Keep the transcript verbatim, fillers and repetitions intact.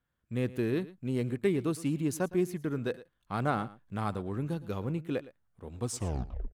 நேத்து நீ என்கிட்ட ஏதோ சீரியஸா பேசிட்டு இருந்த, ஆனா நான் அத ஒழுங்கா கவனிக்கல. ரொம்ப சாரி.